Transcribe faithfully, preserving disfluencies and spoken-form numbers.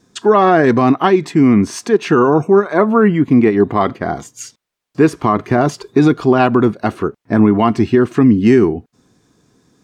Subscribe on iTunes, Stitcher, or wherever you can get your podcasts. This podcast is a collaborative effort, and we want to hear from you.